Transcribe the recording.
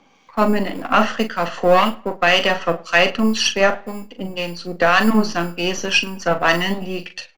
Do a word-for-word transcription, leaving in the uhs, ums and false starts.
kommen in Afrika vor, wobei der Verbreitungsschwerpunkt in den sudano-sambesischen Savannen liegt.